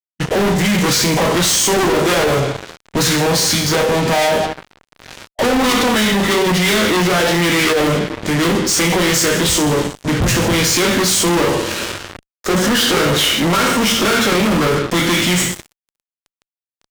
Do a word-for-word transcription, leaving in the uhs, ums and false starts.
de convívio assim, com a pessoa dela, vocês vão se desapontar. Como eu também, porque um dia eu já admirei ela, entendeu? Sem conhecer a pessoa. Depois que eu conheci a pessoa, foi frustrante. E mais frustrante ainda foi ter que